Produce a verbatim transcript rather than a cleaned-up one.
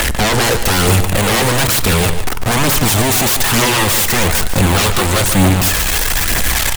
All that day, and all the next day, Loomis was Rufus' tower of strength and rock of refuge.